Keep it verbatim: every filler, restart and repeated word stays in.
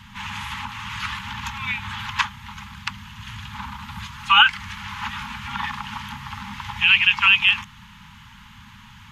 What? You're not gonna try and get